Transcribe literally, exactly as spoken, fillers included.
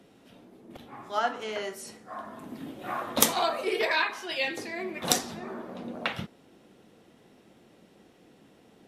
Love is... Oh, you're actually answering the question?